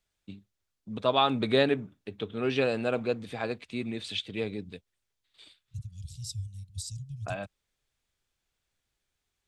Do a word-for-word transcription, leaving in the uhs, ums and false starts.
طبعا بجانب التكنولوجيا، لان انا بجد في حاجات كتير نفسي اشتريها جدا. هتبقى رخيصة هناك، بس يا رب ما تبقى